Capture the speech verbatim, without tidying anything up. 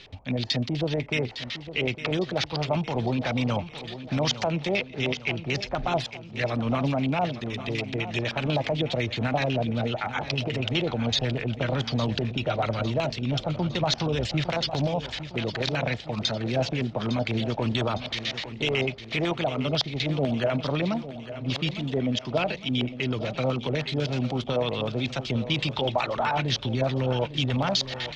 en el sentido de que eh, creo que las cosas van por buen camino. No obstante, eh, el que es capaz de abandonar un animal, de, de, de, de dejar en la calle o traicionar al animal, a aquel que te quiere, como es el, el perro, es una auténtica barbaridad. Y no es tanto un tema solo de cifras como de lo que es la responsabilidad y el problema que ello conlleva. Eh, creo que el abandono sigue siendo un gran problema, difícil de mensurar, y eh, lo que ha tratado el colegio es desde un punto de vista científico, valorar, estudiarlo y demás.